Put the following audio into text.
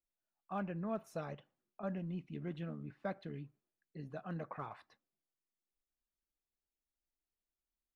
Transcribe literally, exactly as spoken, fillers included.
On the north side, underneath the original refectory, is the undercroft.